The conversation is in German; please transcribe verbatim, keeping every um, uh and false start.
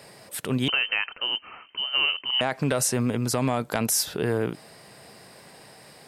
Und je merken das im, im Sommer ganz äh,